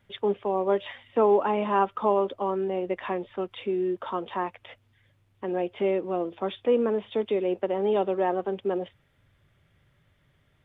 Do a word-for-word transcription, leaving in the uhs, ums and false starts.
going forward. So I have called on the, the council to contact and write to, well, firstly Minister Dooley, but any other relevant minister